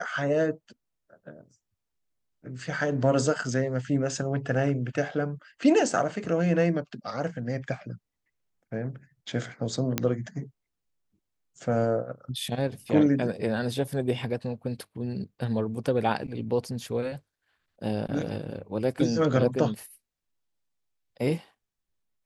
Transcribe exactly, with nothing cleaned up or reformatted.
حياة، في حياة برزخ زي ما في مثلا وانت نايم بتحلم. في ناس على فكرة وهي نايمة بتبقى عارفة ان هي بتحلم. فاهم؟ شايف احنا وصلنا لدرجة ايه؟ فكل مش عارف يعني، دي. انا يعني انا شايف ان دي حاجات ممكن تكون مربوطة بالعقل الباطن شوية. لا، آه لسه ولكن ما ولكن جربتها. ايه.